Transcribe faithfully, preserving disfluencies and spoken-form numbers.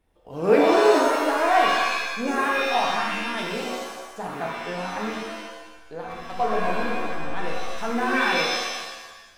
เฮ้ยไม่ได้งานออกมาใหม่จัดกับร้านร้านก็ลงมาข้างหน้าเลยข้างหน้าเลย